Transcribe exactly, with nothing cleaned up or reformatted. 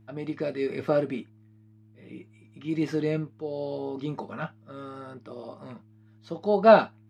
アメリカでいう エフアールビー、イギリス連邦銀行かな、うーんと、うん、そこが